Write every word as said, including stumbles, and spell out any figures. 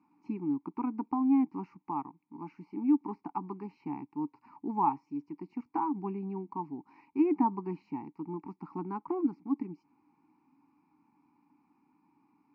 активную, которая дополняет вашу пару, вашу семью, просто обогащает. Вот у вас есть эта черта, более ни у кого. И это обогащает. Вот мы просто хладнокровно смотрим